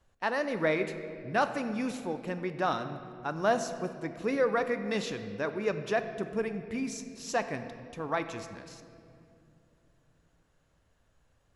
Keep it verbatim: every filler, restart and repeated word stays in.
At any rate, nothing useful can be done unless with the clear recognition that we object to putting peace second to righteousness.